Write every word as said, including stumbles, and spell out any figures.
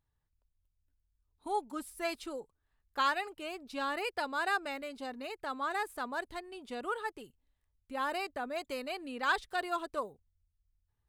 હું ગુસ્સે છું કારણ કે જ્યારે તમારા મેનેજરને તમારા સમર્થનની જરૂર હતી ત્યારે તમે તેને નિરાશ કર્યો હતો.